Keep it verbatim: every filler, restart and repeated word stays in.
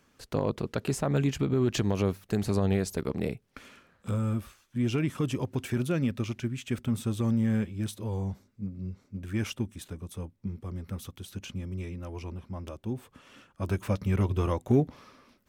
to, to takie same liczby były, czy może w tym sezonie jest tego mniej? Jeżeli chodzi o potwierdzenie, to rzeczywiście w tym sezonie jest o dwie sztuki, z tego co pamiętam statystycznie, mniej nałożonych mandatów, adekwatnie rok do roku.